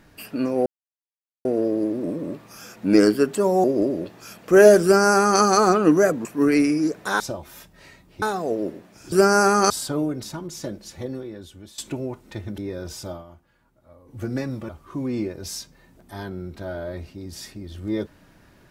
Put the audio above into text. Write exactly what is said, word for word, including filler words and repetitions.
snow, mistletoe, present, revelry, self. Ow. So in some sense Henry is restored to him. He has uh, uh, remembered who he is, and uh, he's, he's real.